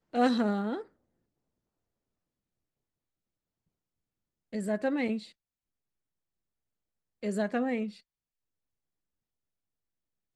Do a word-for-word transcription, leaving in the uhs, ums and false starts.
Aham, exatamente. Exatamente.